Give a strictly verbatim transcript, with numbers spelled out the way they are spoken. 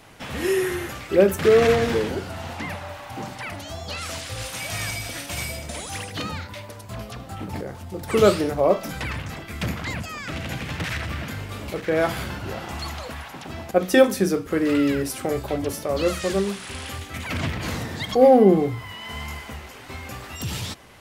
Let's go. Okay, that could have been hot. Okay, yeah. That tilt is a pretty strong combo starter for them. Oh!